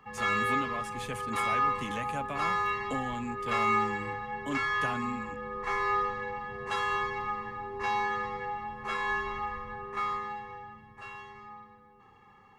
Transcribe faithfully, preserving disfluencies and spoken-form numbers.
Es war ein wunderbares Geschäft in Freiburg, die Leckerbar. Und, ähm, und dann...